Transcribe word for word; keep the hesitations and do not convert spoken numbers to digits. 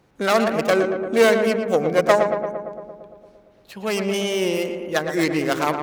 แล้วไหนจะเรื่องที่ผมจะต้องช่วยหนี้อย่างอื่นอีกอะครับ